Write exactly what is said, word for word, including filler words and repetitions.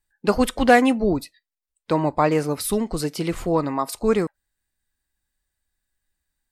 Да хоть куда-нибудь. Тома полезла в сумку за телефоном, а вскоре